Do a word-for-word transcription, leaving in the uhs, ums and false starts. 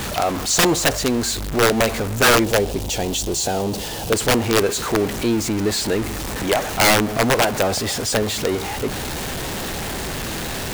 Um, some settings will make a very, very big change to the sound. There's one here that's called easy listening. Yep. Um, and what that does is essentially, it